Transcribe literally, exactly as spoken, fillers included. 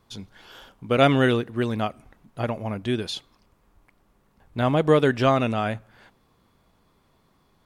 but I'm really, really not, I don't want to do this. Now, my brother John and I